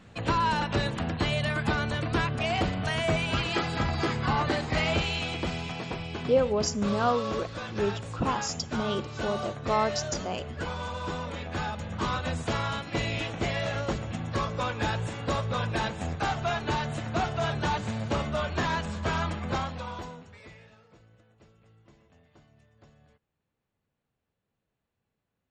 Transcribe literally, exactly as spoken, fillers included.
There was no request made for the guard today.